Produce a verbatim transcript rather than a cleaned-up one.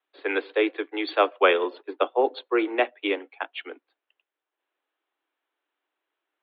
in the state of New South Wales is the Hawkesbury Nepean catchment.